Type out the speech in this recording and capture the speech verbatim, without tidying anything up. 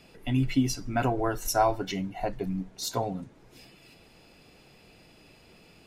Any piece of metal worth salvaging had been stolen.